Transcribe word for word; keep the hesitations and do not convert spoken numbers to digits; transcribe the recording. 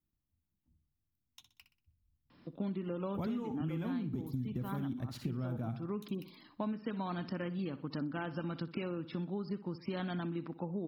Kwallo mai launin baki da fari a cikin raga. Uturuki wamesema wanatarajia kutangaza matokeo ya uchunguzi kuhusiana na mlipuko huo